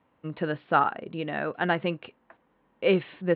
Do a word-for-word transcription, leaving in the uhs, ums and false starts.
to the side, you know. And I think if the